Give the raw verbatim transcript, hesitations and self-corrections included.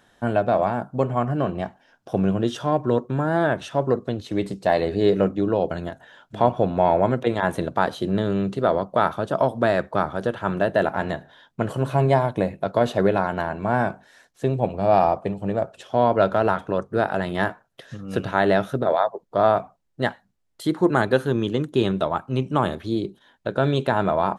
แล้วแบบว่าบนท้องถนนเนี่ยผมเป็นคนที่ชอบรถมากชอบรถเป็นชีวิตจิตใจเลยพี่รถยุโรปอะไรเงี้ยเพราะผมมองว่ามันเป็นงานศิลปะชิ้นหนึ่งที่แบบว่ากว่าเขาจะออกแบบกว่าเขาจะทำได้แต่ละอันเนี่ยมันค่อนข้างยากเลยแล้วก็ใช้เวลานานมากซึ่งผมก็แบบเป็นคนที่แบบชอบแล้วก็รักรถด้วยอะไรเงี้ยอืสุดท้ายแล้วมคือแบบว่าผมก็เนี่ยที่พูดมาก็คือมีเล่นเกมแต่ว่านิดหน่อยอะพี่แล้วก็มีการแบบว่า